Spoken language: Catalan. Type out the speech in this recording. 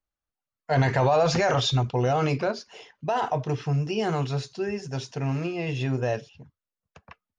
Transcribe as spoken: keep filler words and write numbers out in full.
En acabar les guerres napoleòniques va aprofundir en els estudis d'astronomia i geodèsia.